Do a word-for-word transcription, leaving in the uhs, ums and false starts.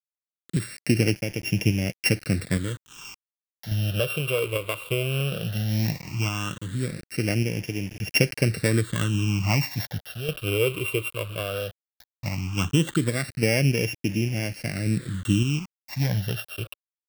Ich gehe direkt weiter zum Thema Chatkontrolle. Die Messenger-Überwachung, die ja hierzulande unter dem Begriff Chatkontrolle vor allem heiß diskutiert wird, ist jetzt nochmal ähm, ja, hochgebracht worden. Der S P D-nahe Verein D vierundsechzig